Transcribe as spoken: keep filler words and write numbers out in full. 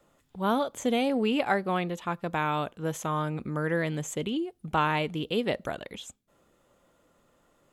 Well, today we are going to talk about the song Murder in the City by the Avett Brothers.